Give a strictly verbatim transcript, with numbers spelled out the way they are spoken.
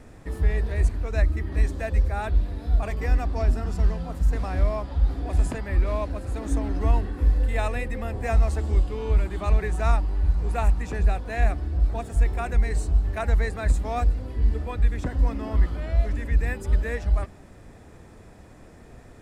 Feito, é isso que toda a equipe tem se dedicado para que ano após ano o São João possa ser maior, possa ser melhor, possa ser um São João que, além de manter a nossa cultura, de valorizar os artistas da terra, possa ser cada vez, cada vez mais forte do ponto de vista econômico, os dividendos que deixam para